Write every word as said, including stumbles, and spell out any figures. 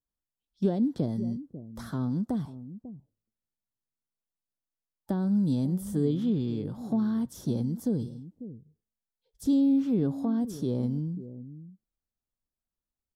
元稹，唐代。当年此日花前醉，今日花前